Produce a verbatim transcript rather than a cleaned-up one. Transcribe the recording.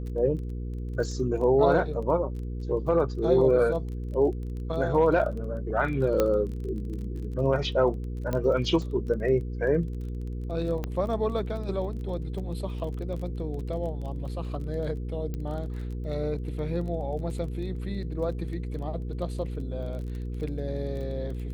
فاهم؟ بس اللي هو اه لا إيه. غلط، هو غلط ايوه هو بالظبط. هو ف لا هو لا يا جدعان، آه، الإدمان وحش قوي. أنا أنا شفته قدام عيني، فاهم؟ ايوه، فانا بقول لك يعني لو انتوا وديتوه مصحه وكده، فانتوا تابعوا مع المصحه ان هي تقعد معاه، آه، تفهمه، او مثلا في في دلوقتي في اجتماعات بتحصل في ال في ال في